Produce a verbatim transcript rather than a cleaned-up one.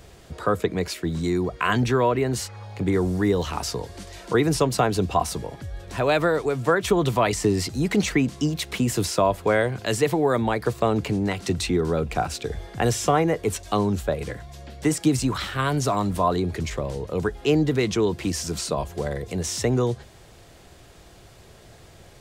perfect mix for you and your audience can be a real hassle, or even sometimes impossible. However, with virtual devices, you can treat each piece of software as if it were a microphone connected to your Rodecaster and assign it its own fader. This gives you hands-on volume control over individual pieces of software in a single